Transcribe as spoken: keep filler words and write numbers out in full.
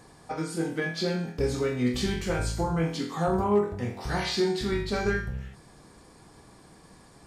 This invention is when you two transform into car mode and crash into each other.